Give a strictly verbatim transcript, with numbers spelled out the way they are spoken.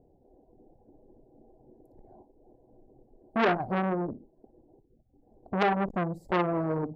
Yeah, and long-term storage